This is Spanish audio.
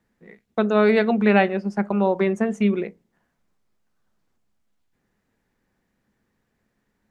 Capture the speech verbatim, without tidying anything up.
cuando iba a cumplir años, o sea, como bien sensible.